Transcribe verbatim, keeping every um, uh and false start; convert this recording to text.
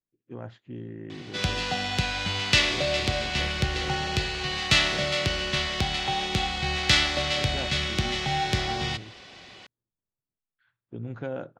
Eu acho que Eu nunca